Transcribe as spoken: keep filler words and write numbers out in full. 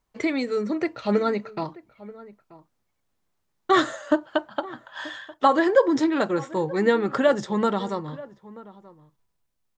아이템이든 선택 가능하니까. 나도 핸드폰 챙길라 그랬어. 왜냐면 그래야지 전화를 하잖아.